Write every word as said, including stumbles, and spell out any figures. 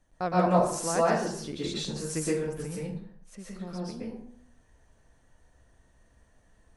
I've not, not the slightest objection to sequencing, said Crosby.